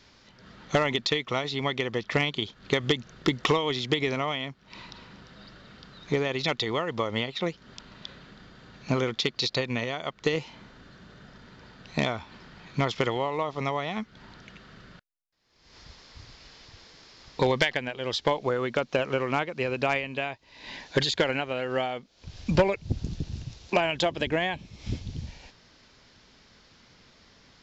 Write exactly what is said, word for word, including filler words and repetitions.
I don't get too close, he might get a bit cranky. Got big big claws, he's bigger than I am. Look at that, he's not too worried by me actually. A little chick just heading up there. Yeah, nice bit of wildlife on the way home. Well, we're back on that little spot where we got that little nugget the other day, and uh, I just got another uh, bullet laying on top of the ground.